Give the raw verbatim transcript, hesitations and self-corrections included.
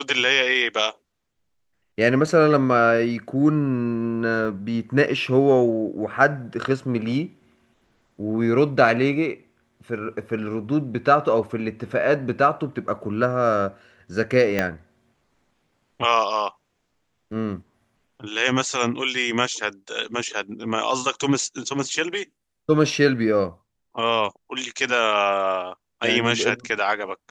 اللي هي ايه بقى؟ يعني مثلا لما يكون بيتناقش هو و- وحد خصم ليه، ويرد عليه في الر- في الردود بتاعته او في الاتفاقات بتاعته بتبقى كلها ذكاء يعني. اه اه. امم. اللي هي مثلا قول لي مشهد مشهد ما قصدك توماس توماس شيلبي؟ توماس شيلبي اه. اه قول لي كده اي يعني مشهد ب- كده عجبك.